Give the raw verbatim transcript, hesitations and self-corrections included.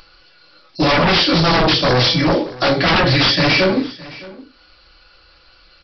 Les restes de la instal·lació encara existeixen?